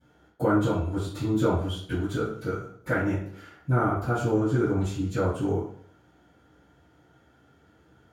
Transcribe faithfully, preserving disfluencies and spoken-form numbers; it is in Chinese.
观众或是听众或是读者的概念。那他说这个东西叫做